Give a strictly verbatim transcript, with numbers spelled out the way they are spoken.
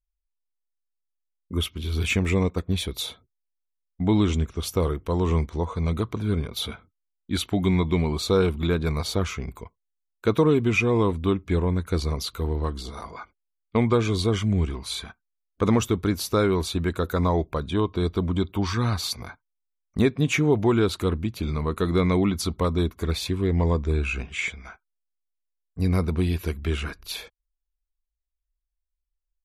Господи, зачем же она так несется? Булыжник-то старый, положен плохо, нога подвернется. Испуганно думал Исаев, глядя на Сашеньку, которая бежала вдоль перрона Казанского вокзала. Он даже зажмурился, потому что представил себе, как она упадет, и это будет ужасно. Нет ничего более оскорбительного, когда на улице падает красивая молодая женщина. Не надо бы ей так бежать.